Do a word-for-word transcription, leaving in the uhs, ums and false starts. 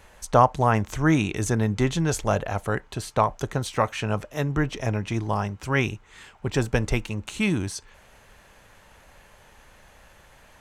Stop Line three is an Indigenous-led effort to stop the construction of Enbridge Energy Line three, which has been taking cues